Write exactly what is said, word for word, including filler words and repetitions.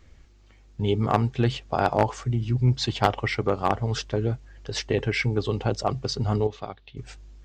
Nebenamtlich war er auch für die jugendpsychiatrische Beratungsstelle des städtischen Gesundheitsamtes in Hannover aktiv.